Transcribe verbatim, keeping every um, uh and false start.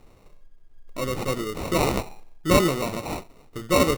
على الطريق الصح. يلا بقى، الزهرة